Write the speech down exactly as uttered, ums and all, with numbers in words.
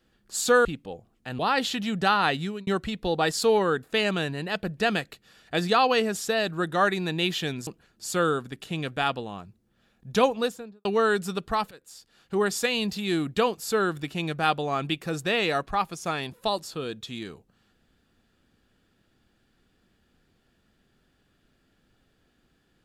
serve people. And why should you die, you and your people, by sword, famine, and epidemic, as Yahweh has said regarding the nations? Don't serve the king of Babylon. Don't listen to the words of the prophets who are saying to you, don't serve the king of Babylon, because they are prophesying falsehood to you.